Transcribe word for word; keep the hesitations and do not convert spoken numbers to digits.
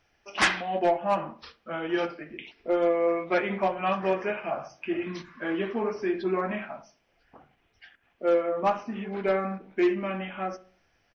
ما با هم یاد بگیریم و این کاملا واضح هست که این یه پروسه طولانی هست. مسیحی بودن به این معنی هست